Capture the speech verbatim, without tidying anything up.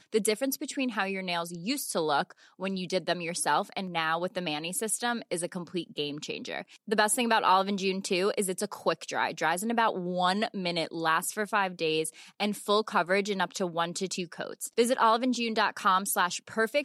The difference between how your nails used to look when you did them yourself and now with the Mani system is a complete game changer. The best thing about Olive and June too is it's a quick dry. Dries in about one minute, lasts for five days, and full coverage in up to one to two coats. Visit olive and june dot com slash perfect